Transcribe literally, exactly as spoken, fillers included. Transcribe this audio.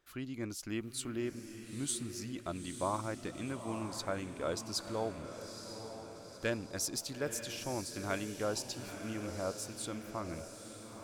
befriedigendes Leben zu leben, müssen sie an die Wahrheit der Innewohnung des Heiligen Geistes glauben. Denn es ist die letzte Chance, den Heiligen Geist tief in ihrem Herzen zu empfangen.